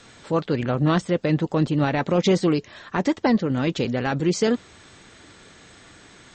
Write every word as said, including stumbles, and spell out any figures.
eforturilor noastre pentru continuarea procesului, atât pentru noi, cei de la Bruxelles,